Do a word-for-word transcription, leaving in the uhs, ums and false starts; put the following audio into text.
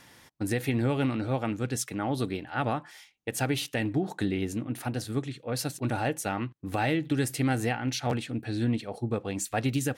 Und sehr vielen Hörerinnen und Hörern wird es genauso gehen. Aber jetzt habe ich dein Buch gelesen und fand es wirklich äußerst unterhaltsam, weil du das Thema sehr anschaulich und persönlich auch rüberbringst, weil dir dieser